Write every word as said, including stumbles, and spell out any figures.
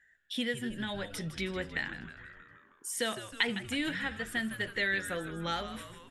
he doesn't know what to do with them. So I do have the sense that there is a love